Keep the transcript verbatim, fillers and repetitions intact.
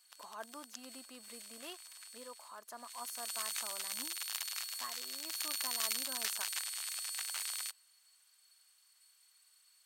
घट्दो जिडिपी वृद्धिले मेरो खर्चमा असर पार्छ होला नि। साह्रै सुर्ता लागिरहेछ।